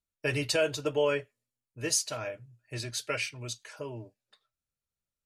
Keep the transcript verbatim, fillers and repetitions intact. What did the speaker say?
Then he turned to the boy. This time his expression was cold.